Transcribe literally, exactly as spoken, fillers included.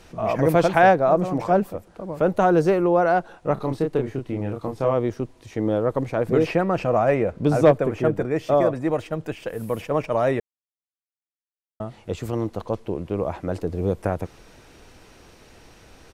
آه ما فيهاش حاجه اه مش مخالفه طبعا. فانت لازق له ورقه رقم ستة بيشوط يمين، رقم سبعة بيشوط شمال، رقم مش عارف ايه، برشامه شرعيه بالظبط، برشامه الغش كده، بس دي برشامه الش... البرشامه شرعيه. آه. يا شوف انا انتقدته قلت له احمال التدريبيه بتاعتك